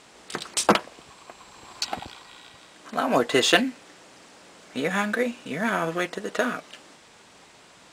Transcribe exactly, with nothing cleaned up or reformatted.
Hello, Mortician. Are you hungry? You're all the way to the top.